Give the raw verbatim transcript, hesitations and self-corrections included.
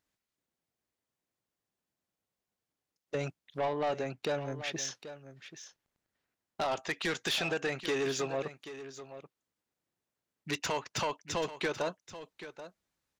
Denk, vallahi denk gelmemişiz. Vallahi denk gelmemişiz. Artık yurt dışında Artık denk yurt geliriz dışında umarım. Denk geliriz umarım. Bir tok tok Tokyo'dan. Tokyo'dan.